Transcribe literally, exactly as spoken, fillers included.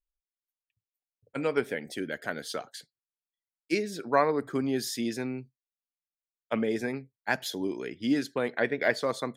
another thing, too, that kind of sucks. Is Ronald Acuna's season amazing? Absolutely. He is playing. I think I saw something